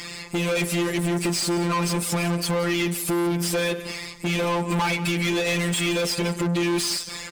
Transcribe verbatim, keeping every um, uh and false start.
You know, if you're if you're consuming all these inflammatory foods that, you know, might give you the energy that's going to produce